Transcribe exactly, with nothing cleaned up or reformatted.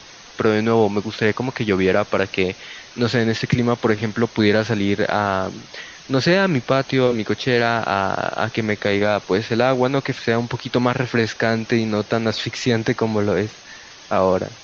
pero de nuevo me gustaría como que lloviera para que, no sé, en este clima, por ejemplo, pudiera salir a, no sé, a mi patio, a mi cochera, a, a que me caiga pues el agua, ¿no? Que sea un poquito más refrescante y no tan asfixiante como lo es ahora.